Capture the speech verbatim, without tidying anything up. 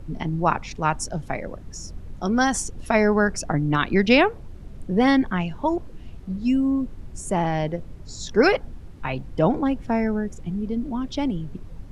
and watch lots of fireworks. Unless fireworks are not your jam, then I hope you said, screw it, I don't like fireworks, and you didn't watch any.